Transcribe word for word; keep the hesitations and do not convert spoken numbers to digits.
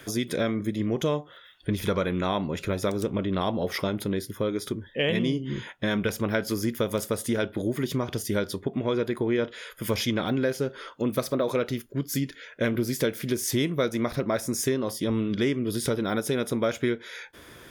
sieht, ähm, wie die Mutter, bin ich wieder bei dem Namen, ich kann euch sagen, wir sollten mal die Namen aufschreiben zur nächsten Folge, es tut Annie, ähm, dass man halt so sieht, was, was die halt beruflich macht, dass die halt so Puppenhäuser dekoriert für verschiedene Anlässe und was man da auch relativ gut sieht, ähm, du siehst halt viele Szenen, weil sie macht halt meistens Szenen aus ihrem Leben, du siehst halt in einer Szene zum Beispiel,